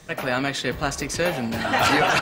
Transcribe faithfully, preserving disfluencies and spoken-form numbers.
Exactly, I'm actually a plastic surgeon now.